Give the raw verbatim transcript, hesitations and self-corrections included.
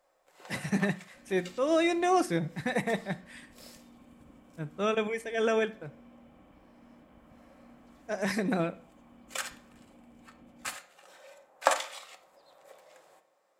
Sí, todo hay un negocio. A todo le puedes sacar la vuelta. No,